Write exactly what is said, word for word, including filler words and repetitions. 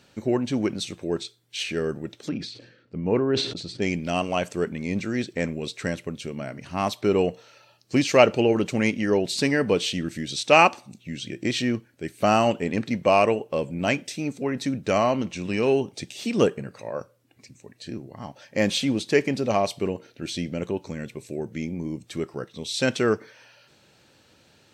According to witness reports shared with police, the motorist sustained non-life-threatening injuries and was transported to a Miami hospital. Police tried to pull over the twenty-eight-year-old singer, but she refused to stop. Usually an issue. They found an empty bottle of nineteen forty-two Dom Julio tequila in her car. nineteen forty-two, wow. And she was taken to the hospital to receive medical clearance before being moved to a correctional center.